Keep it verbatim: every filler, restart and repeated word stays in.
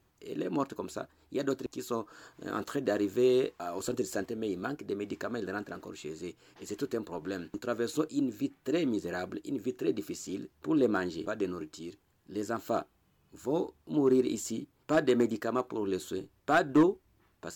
Elle est morte comme ça. Il y a d'autres qui sont en train d'arriver au centre de santé, mais il manque des médicaments, ils rentrent encore chez eux. Et c'est tout un problème. Nous traversons une vie très misérable, une vie très difficile pour les manger, pas de nourriture. Les enfants vont mourir ici, pas de médicaments pour les soins, pas d'eau, parce